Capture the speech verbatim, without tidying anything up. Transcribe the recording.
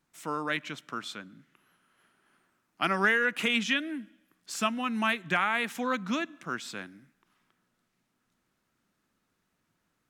for a righteous person. On a rare occasion, someone might die for a good person.